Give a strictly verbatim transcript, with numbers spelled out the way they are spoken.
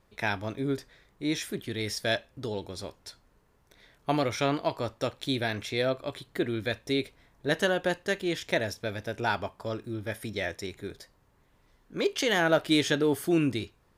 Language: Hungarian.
kában ült és fütyürészve dolgozott. Hamarosan akadtak kíváncsiak, akik körülvették, letelepedtek és keresztbe vetett lábakkal ülve figyelték őt. – Mit csinál a késedó fundi?